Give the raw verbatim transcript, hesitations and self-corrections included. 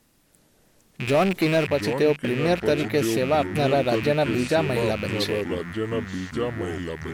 John કિનર પછી તેઓ premier તરીકે સેવા આપનારા રાજ્યના બીજા મહિલા બનશે.